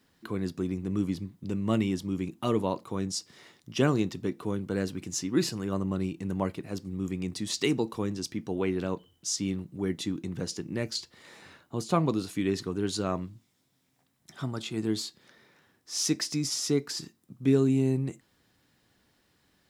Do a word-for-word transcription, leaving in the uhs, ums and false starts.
Bitcoin is bleeding. The movies, the money is moving out of altcoins, generally into Bitcoin, but as we can see recently, all the money in the market has been moving into stable coins as people wait it out, seeing where to invest it next. I was talking about this a few days ago. There's um, how much here? There's sixty-six billion